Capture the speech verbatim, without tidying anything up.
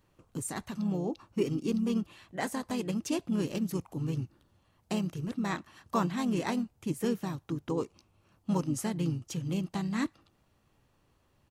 ở xã Thắng Mố, huyện Yên Minh đã ra tay đánh chết người em ruột của mình. Em thì mất mạng, còn hai người anh thì rơi vào tù tội. Một gia đình trở nên tan nát.